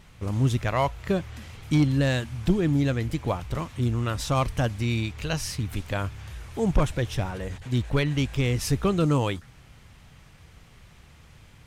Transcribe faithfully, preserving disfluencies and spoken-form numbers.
la musica rock, il duemilaventiquattro in una sorta di classifica un po' speciale di quelli che secondo noi